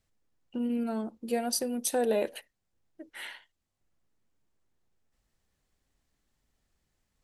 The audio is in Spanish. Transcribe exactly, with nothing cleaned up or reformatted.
No, yo no soy mucho de leer.